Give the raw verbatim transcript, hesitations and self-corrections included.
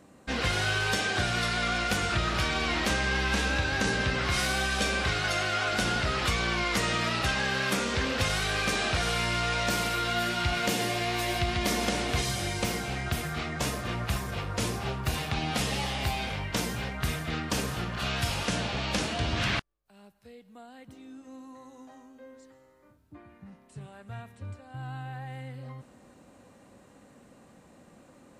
Paid my dues time after time.